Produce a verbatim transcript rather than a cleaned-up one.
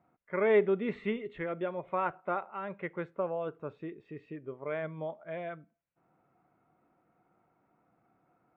Credo di sì, ce l'abbiamo fatta anche questa volta, sì, sì, sì, dovremmo... Eh...